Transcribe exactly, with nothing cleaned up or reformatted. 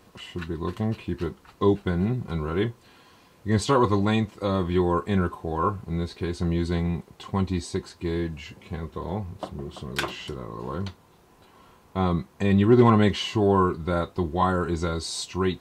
should be looking. Keep it open and ready. You can start with the length of your inner core. In this case, I'm using twenty-six gauge Kanthal. Let's move some of this shit out of the way. Um, and you really want to make sure that the wire is as straight